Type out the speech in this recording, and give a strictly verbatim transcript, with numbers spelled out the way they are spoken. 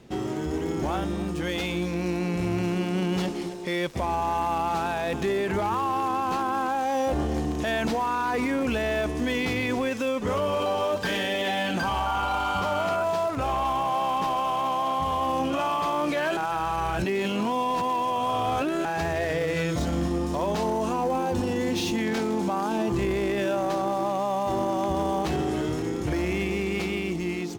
Wondering if I did right and why you left me with a broken heart. Oh, long, long and I need more lives. Oh, how I miss you, my dear.